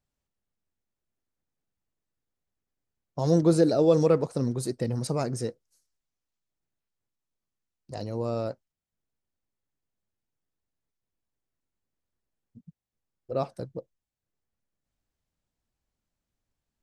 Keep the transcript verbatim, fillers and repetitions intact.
عموما الجزء الاول مرعب اكتر من الجزء التاني، هما سبع اجزاء. يعني هو براحتك بقى.